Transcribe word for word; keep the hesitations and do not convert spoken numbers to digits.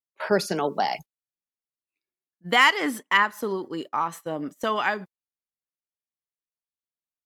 personal way. That is absolutely awesome. So I